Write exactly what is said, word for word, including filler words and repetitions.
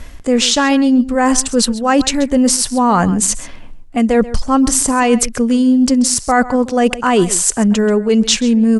Their shining breast was whiter than a swan's, and their plump sides gleamed and sparkled like ice under a wintry moon.